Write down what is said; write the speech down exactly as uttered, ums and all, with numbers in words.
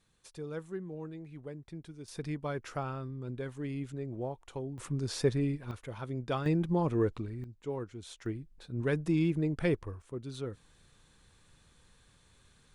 Still every morning he went into the city by tram, and every evening walked home from the city after having dined moderately in George's Street and read the evening paper for dessert.